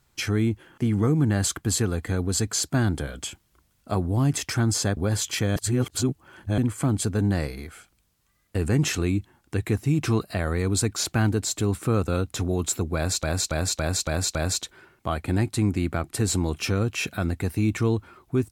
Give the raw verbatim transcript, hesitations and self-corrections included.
The Romanesque basilica was expanded. A wide transept west chair in front of the nave. Eventually, the cathedral area was expanded still further towards the west, west, west, west, west, west by connecting the baptismal church and the cathedral with